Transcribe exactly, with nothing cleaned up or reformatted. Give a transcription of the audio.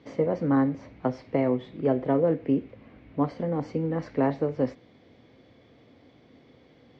Les seves mans, els peus i el trau del pit mostren els signes clars dels estels.